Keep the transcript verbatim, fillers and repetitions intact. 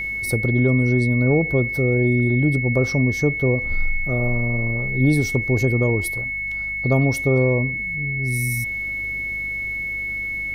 Есть определенный жизненный опыт, и люди, по большому счету, ездят, чтобы получать удовольствие. Потому что